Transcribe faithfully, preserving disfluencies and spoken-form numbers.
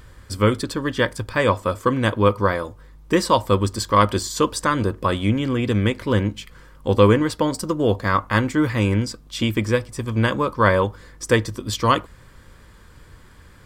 voted to reject a pay offer from Network Rail. This offer was described as substandard by union leader Mick Lynch, although in response to the walkout, Andrew Haynes, chief executive of Network Rail, stated that the strike